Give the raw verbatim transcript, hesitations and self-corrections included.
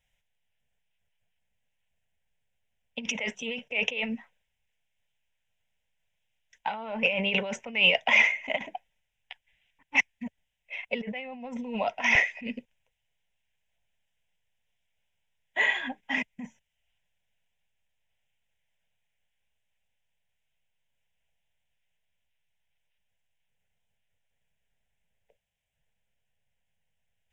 انتي ترتيبك كام؟ اه يعني الوسطانية. اللي دايما مظلومة.